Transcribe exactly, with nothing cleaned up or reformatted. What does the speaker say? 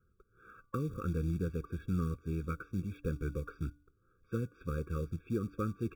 Auch an der niedersächsischen Nordsee wachsen die Stempelboxen. Seit zweitausendvierundzwanzig